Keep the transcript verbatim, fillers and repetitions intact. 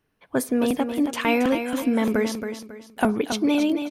was made up entirely of members originating